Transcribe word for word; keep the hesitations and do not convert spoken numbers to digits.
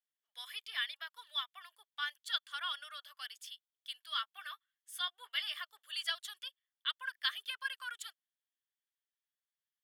ବହିଟି ଆଣିବାକୁ ମୁଁ ଆପଣଙ୍କୁ ପାଞ୍ଚ ଥର ଅନୁରୋଧ କରିଛି, କିନ୍ତୁ ଆପଣ ସବୁବେଳେ ଏହାକୁ ଭୁଲି ଯାଉଛନ୍ତି। ଆପଣ କାହିଁକି ଏପରି କରୁଛନ୍ତି?